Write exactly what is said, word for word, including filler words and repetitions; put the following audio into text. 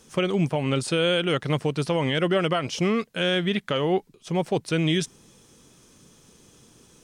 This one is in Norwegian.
For en omfavnelse Løken har fått i Stavanger, og Bjarne Berntsen eh, virker jo som har fått seg en ny